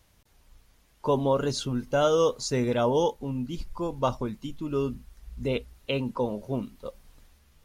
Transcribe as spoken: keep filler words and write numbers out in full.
Como resultado, se grabó un disco bajo el título de "En conjunto".